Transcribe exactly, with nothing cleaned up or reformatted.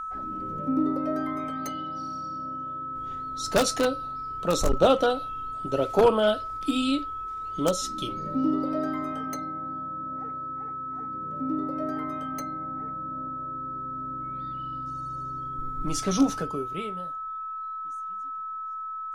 Сказка про солдата, дракона и носки. Не скажу, в какое время.